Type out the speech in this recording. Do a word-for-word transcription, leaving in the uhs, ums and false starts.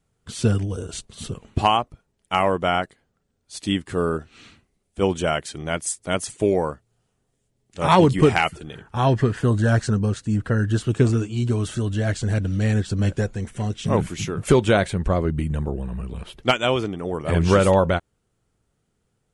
said list. So Pop, Auerbach, Steve Kerr, Phil Jackson. That's that's four. That I, I would you put, have to name. I would put Phil Jackson above Steve Kerr just because of the egos Phil Jackson had to manage to make that thing function. Oh, for sure. Phil Jackson probably be number one on my list. Not, that wasn't in order. That and was Red just... Auerbach.